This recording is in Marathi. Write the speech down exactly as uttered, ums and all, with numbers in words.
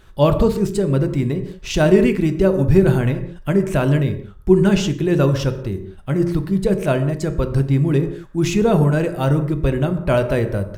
ऑर्थोसिसच्या मदतीने शारीरिकरित्या उभे राहणे आणि चालणे पुन्हा शिकले जाऊ शकते आणि चुकीच्या चालण्याच्या पद्धतीमुळे उशिरा होणारे आरोग्य परिणाम टाळता येतात.